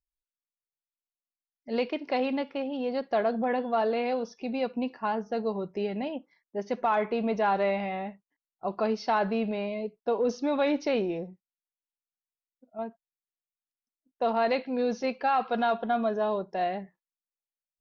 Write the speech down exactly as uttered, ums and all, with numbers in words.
लेकिन कहीं ना कहीं ये जो तड़क भड़क वाले हैं उसकी भी अपनी खास जगह होती है नहीं? जैसे पार्टी में जा रहे हैं और कहीं शादी में तो उसमें वही चाहिए। और तो हर एक म्यूजिक का अपना अपना मजा होता है।